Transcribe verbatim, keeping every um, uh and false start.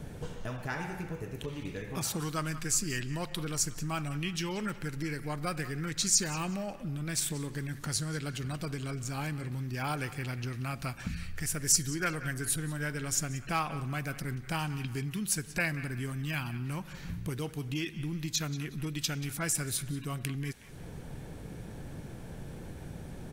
È un carico che potete condividere con assolutamente noi. Sì, è il motto della settimana ogni giorno, è per dire guardate che noi ci siamo, non è solo che in occasione della giornata dell'Alzheimer mondiale, che è la giornata che è stata istituita dall'Organizzazione Mondiale della Sanità ormai da trenta anni, il ventuno settembre di ogni anno, poi dopo undici anni, dodici anni fa è stato istituito anche il mese